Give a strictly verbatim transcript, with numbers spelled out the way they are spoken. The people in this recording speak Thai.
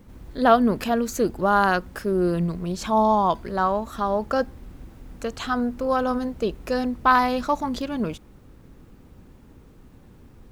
แล้วหนูแค่รู้สึกว่าคือหนูไม่ชอบแล้วเขาก็จะทำตัวโรแมนติกเกินไปเขาคงคิดว่าหนู